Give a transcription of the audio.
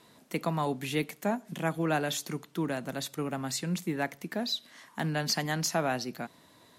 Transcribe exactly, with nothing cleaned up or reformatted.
Té com a objecte regular l'estructura de les programacions didàctiques en l'ensenyança bàsica.